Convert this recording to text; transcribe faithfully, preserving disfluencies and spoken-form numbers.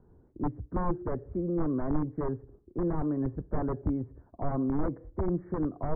It proves that senior managers in our municipalities are mere extension of